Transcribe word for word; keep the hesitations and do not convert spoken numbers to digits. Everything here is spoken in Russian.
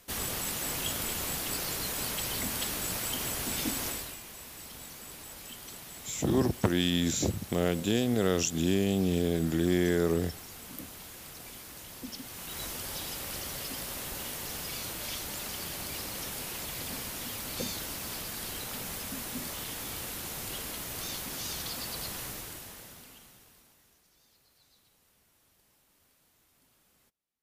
Сюрприз на день рождения Леры.